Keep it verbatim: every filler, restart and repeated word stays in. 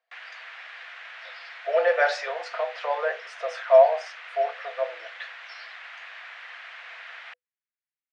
Ohne Versionskontrolle ist das Chaos vorprogrammiert.